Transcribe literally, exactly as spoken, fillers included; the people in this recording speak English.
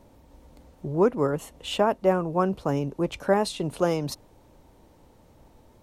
Woodworth shot down one plane which crashed in flames.